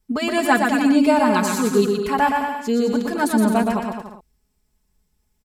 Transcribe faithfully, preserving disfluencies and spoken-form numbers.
बै रोजाबगिरिनि गाराङा सुर गैथारा, जोबोद खोनासंनो बाथाव।